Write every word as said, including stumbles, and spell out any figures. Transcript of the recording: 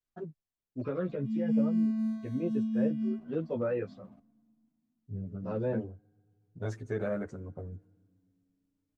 وكمان كان فيها كمان كميه افيهات غير طبيعيه بصراحه. مم. بامانه. ناس كتير قالت انه كان